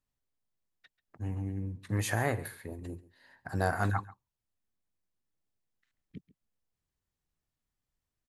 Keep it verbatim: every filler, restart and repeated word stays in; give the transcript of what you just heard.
مم، مش عارف يعني. انا انا